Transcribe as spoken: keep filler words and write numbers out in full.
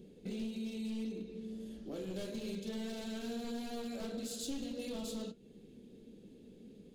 والذي جاء بالصدق وصدق